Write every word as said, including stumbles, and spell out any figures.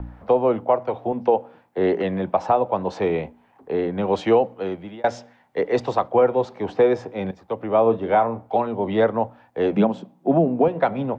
todo el cuarto junto eh, en el pasado cuando se eh, negoció, eh, dirías, eh, estos acuerdos que ustedes en el sector privado llegaron con el gobierno, eh, digamos, hubo un buen camino